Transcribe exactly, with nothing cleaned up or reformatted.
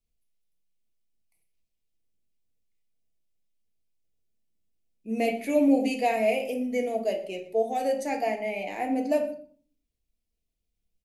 metro movie का है इन दिनों करके, बहुत अच्छा गाना है यार, मतलब